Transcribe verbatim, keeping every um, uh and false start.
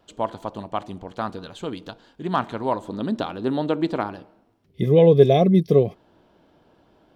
Lo sport ha fatto una parte importante della sua vita, rimarca il ruolo fondamentale del mondo arbitrale. Il ruolo dell'arbitro